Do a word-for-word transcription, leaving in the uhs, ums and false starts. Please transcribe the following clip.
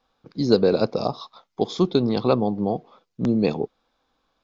Isabelle Attard, pour soutenir l'amendement numéro